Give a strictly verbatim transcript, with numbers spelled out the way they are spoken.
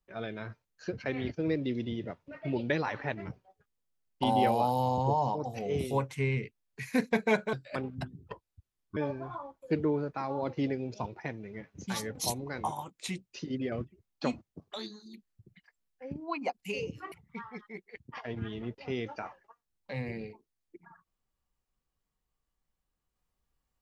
อะไรนะใครมีเครื่องเล่น ดี วี ดี แบบหมุนได้หลายแผ่นอะทีเดียวอ่ะโคตรเท่โคตรเท่มันเออคือดู Star Wars ทีนึงสองแผ่นอย่างเงี้ยใส่ไปพร้อมกันอ๋อทีเดียวจบเอ้ยโอ้ยอยากเท่ใครมีนี่เท่จัดเออ